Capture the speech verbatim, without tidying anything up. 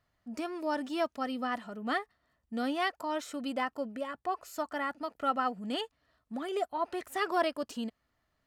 मध्यमवर्गीय परिवारहरूमा नयाँ कर सुविधाको व्यापक सकारात्मक प्रभाव हुने मैले अपेक्षा गरेको थिइनँ।